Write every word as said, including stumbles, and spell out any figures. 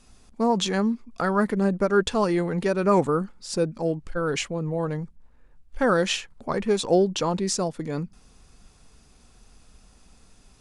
"Well, Jim, I reckon I'd better tell you and get it over," said old Parrish one morning. Parrish, quite his old jaunty self again.